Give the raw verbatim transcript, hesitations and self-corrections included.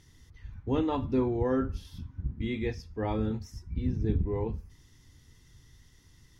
One of the world's biggest problems is the growth.